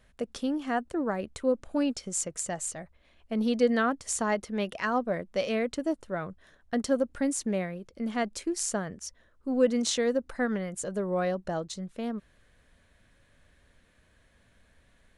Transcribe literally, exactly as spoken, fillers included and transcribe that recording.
the king had the right to appoint his successor, and he did not decide to make Albert the heir to the throne until the prince married and had two sons who would ensure the permanence of the royal Belgian family.